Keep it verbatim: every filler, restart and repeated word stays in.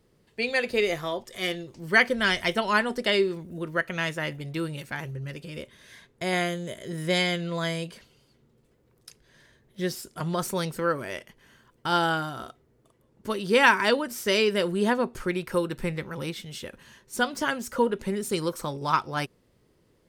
Being medicated helped, and recognize, I don't, I don't think I would recognize I had been doing it if I hadn't been medicated. And then like, just I'm muscling through it. Uh, but yeah, I would say that we have a pretty codependent relationship. Sometimes codependency looks a lot like